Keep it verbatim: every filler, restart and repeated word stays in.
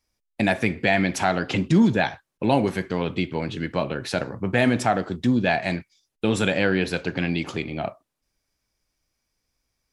And I think Bam and Tyler can do that, along with Victor Oladipo and Jimmy Butler, et cetera. But Bam and Tyler could do that. And those are the areas that they're going to need cleaning up.